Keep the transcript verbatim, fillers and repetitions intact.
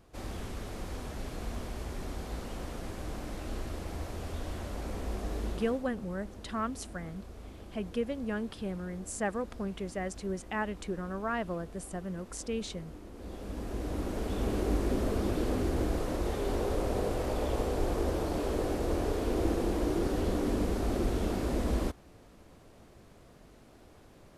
Gil Wentworth, Tom's friend, had given young Cameron several pointers as to his attitude on arrival at the Seven Oaks station.